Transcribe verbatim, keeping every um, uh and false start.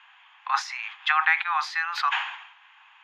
ଅଶୀ, ଯେଉଁଟାକି ଅଶୀରୁ ସତୁରୀ